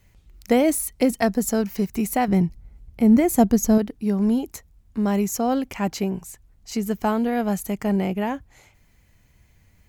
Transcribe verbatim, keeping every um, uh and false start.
This is episode fifty-seven. In this episode, you'll meet Marisol Catchings. She's the founder of Azteca Negra.